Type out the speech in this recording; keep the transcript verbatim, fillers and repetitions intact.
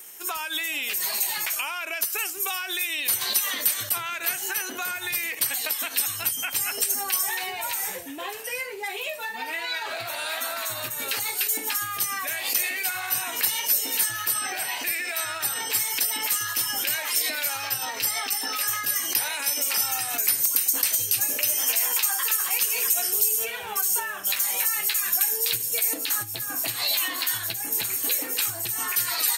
वाली आरएसएस वाली आरएसएस वाली मंदिर यही बनेगा। जय श्री राम जय श्री राम जय श्री राम जय हनुमान।